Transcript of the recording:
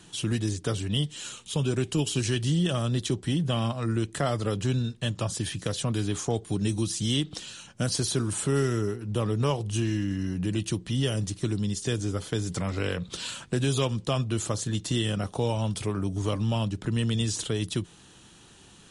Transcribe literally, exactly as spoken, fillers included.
celui des États-Unis, sont de retour ce jeudi en Éthiopie dans le cadre d'une intensification des efforts pour négocier un cessez-le-feu dans le nord du, de l'Éthiopie, a indiqué le ministère des Affaires étrangères. Les deux hommes tentent de faciliter un accord entre le gouvernement du Premier ministre éthiopien